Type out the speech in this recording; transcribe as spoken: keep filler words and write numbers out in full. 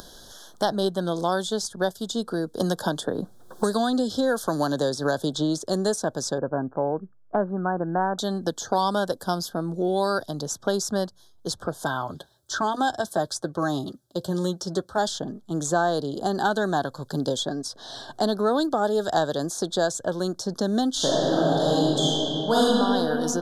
That made them the largest refugee group in the country. We're going to hear from one of those refugees in this episode of Unfold. As you might imagine, the trauma that comes from war and displacement is profound. Trauma affects the brain. It can lead to depression, anxiety, and other medical conditions. And a growing body of evidence suggests a link to dementia. Wayne Meyer is a